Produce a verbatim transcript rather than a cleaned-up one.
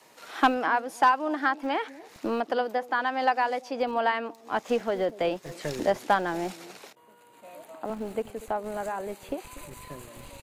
हम अब साबुन हाथ में मतलब दस्ताना में लगा ले छी जे मुलायम अथी हो जते दस्ताना में। अब हम देखिए साबुन लगा ले छी।